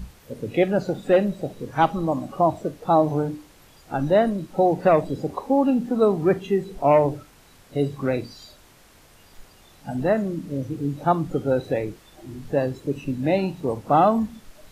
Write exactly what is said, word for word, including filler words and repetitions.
the forgiveness of sins that would happen on the cross of Calvary. And then Paul tells us, according to the riches of his grace. And then he comes to verse eight, and he says, which he made to abound